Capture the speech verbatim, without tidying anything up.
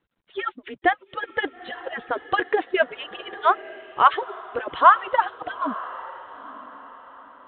वितन्त्वन्तर्जालसम्पर्कस्य वेगेन अहं प्रभावितः अभवम्।